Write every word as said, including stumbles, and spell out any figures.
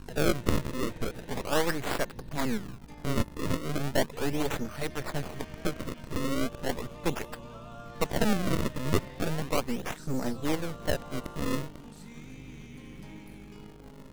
have already set upon you that odious and hypersensitive person that is Fidget. But then, the Bubbies, whom I really